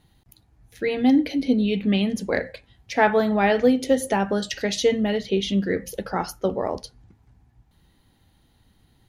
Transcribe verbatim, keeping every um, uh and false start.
Freeman continued Maine's work, traveling widely to establish Christian meditation groups across the world.